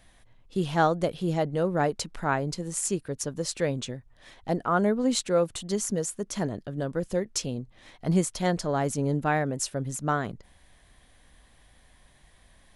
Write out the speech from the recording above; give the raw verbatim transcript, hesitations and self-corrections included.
He held that he had no right to pry into the secrets of the stranger, and honorably strove to dismiss the tenant of number thirteen and his tantalizing environments from his mind.